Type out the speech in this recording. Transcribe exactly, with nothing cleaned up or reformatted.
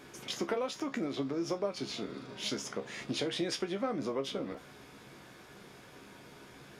Sztuka dla sztuki, no, żeby zobaczyć wszystko. Niczego się nie spodziewamy, zobaczymy.